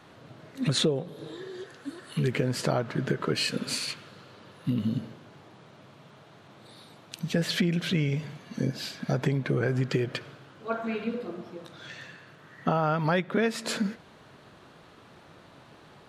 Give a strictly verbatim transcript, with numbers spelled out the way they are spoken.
So, we can start with the questions. Mm-hmm. Just feel free. There's nothing to hesitate. What made you come here? Uh, my quest